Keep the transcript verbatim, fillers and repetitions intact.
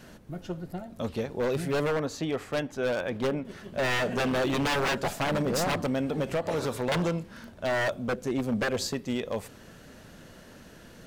much of the time. Okay, well, if you ever want to see your friend uh, again, uh, then uh, you know where to find him. It's yeah. not the metropolis of London, uh, but the even better city of